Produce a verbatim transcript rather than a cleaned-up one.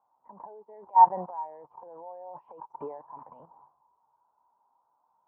composer Gavin Bryars for the Royal Shakespeare Company.